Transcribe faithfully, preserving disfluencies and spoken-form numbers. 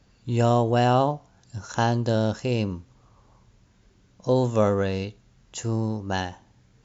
Yoel handed him over to me.